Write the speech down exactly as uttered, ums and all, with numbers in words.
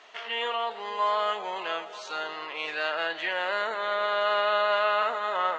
يؤخر الله نفسا إذا جاء